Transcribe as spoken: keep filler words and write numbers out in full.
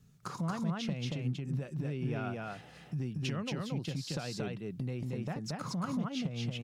climate, climate change, change and the, the, the, uh, the, the journals, journals you just cited, cited Nathan, Nathan, that's, that's climate change. change.